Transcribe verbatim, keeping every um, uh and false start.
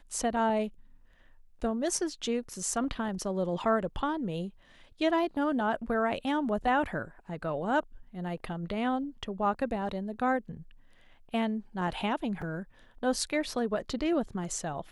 said I. Though Missus Jewkes is sometimes a little hard upon me, yet I know not where I am without her. I go up, and I come down, to walk about in the garden, and, not having her, know scarcely what to do with myself.